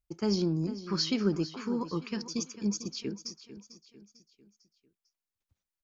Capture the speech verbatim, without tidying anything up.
États-Unis pour suivre des cours au Curtis Institute.